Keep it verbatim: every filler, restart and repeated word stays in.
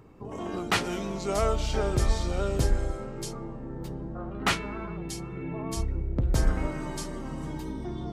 All the things I should have said.